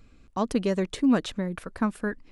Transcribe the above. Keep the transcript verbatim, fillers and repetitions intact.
Altogether too much married for comfort,